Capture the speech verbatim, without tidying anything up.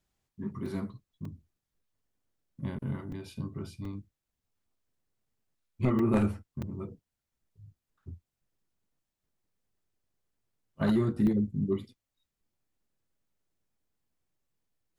Eu, por exemplo, é, é sempre assim. É verdade, é verdade. Aí eu tive um gosto.